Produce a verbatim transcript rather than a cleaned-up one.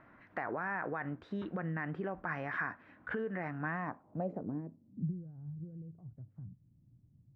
แต่ว่าวันที่วันนั้นที่เราไปอะค่ะคลื่นแรงมากไม่สามารถเรือเรือเล็กออกจากฝั่ง